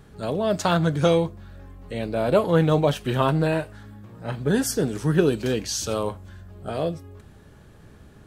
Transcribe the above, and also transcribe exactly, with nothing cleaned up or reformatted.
a long time ago, and uh, I don't really know much beyond that. Uh, but this thing's really big, so uh,